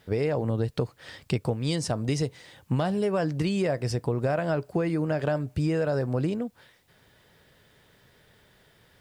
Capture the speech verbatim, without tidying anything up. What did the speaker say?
Ve a uno de estos que comienzan, dice, más le valdría que se colgaran al cuello una gran piedra de molino